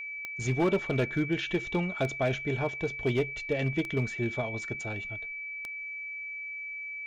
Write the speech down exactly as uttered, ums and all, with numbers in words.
Sie wurde von der Kübel-Stiftung als beispielhaftes Projekt der Entwicklungshilfe ausgezeichnet.